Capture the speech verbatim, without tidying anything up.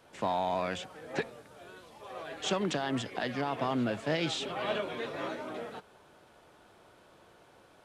Fours. Sometimes I drop on my face.